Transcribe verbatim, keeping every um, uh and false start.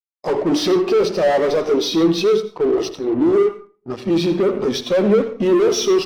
El concepte estava basat en ciències com l'astronomia, la física, la història i la sociologia.